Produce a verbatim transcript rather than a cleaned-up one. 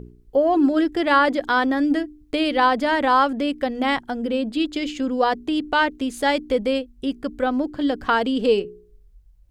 ओह् मुल्क राज आनंद ते राजा राव दे कन्नै अंग्रेजी च शुरुआती भारती साहित्य दे इक प्रमुख लखारी हे।